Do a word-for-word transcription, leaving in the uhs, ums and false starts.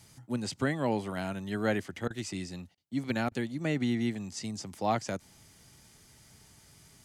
when the spring rolls around and you're ready for turkey season, you've been out there. You maybe have even seen some flocks out